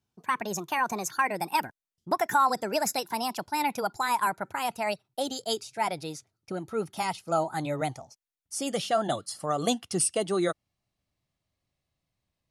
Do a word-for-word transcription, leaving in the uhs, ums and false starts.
Properties in Carrollton is harder than ever. Book a call with the Real Estate Financial Planner to apply our proprietary eighty-eight strategies to improve cash flow on your rentals. See the show notes for a link to schedule your